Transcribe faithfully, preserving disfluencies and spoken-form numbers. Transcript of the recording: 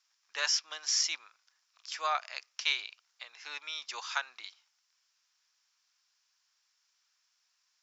Desmond Sim, Chua Ek Kay, and Hilmi Johandi.